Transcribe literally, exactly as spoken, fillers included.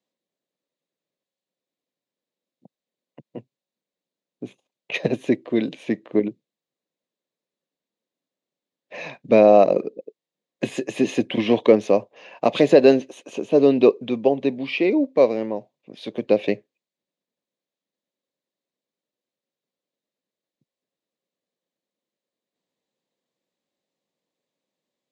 C'est cool, c'est cool. Bah, c'est c'est c'est toujours comme ça. Après ça donne ç ça donne de de bons débouchés ou pas vraiment, ce que tu as fait?